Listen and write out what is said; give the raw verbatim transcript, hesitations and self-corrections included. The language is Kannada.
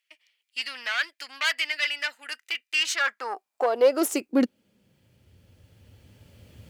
ಇದು ನಾನ್ ತುಂಬಾ ದಿನಗಳಿಂದ ಹುಡುಕ್ತಿದ್ದ ಟೀ ಶರ್ಟು, ಕೊನೆಗೂ ಸಿಕ್ಬಿಡ್ತು.